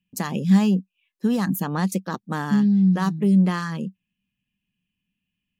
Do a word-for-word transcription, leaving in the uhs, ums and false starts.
ใจให้ทุกอย่างสามารถจะกลับมาราบรื่นได้